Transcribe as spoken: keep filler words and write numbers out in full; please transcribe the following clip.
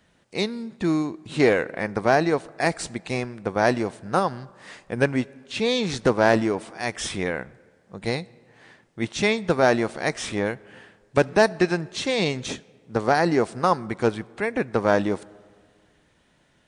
into here, and the value of x became the value of num, and then we changed the value of x here. Okay, we changed the value of x here, but that didn't change the value of num because we printed the value of